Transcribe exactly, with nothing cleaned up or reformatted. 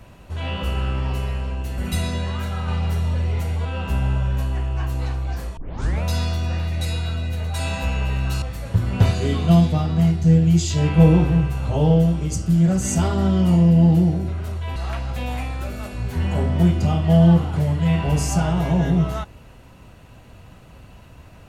E novamente lhe chegou com inspiração, com muito amor, com emoção.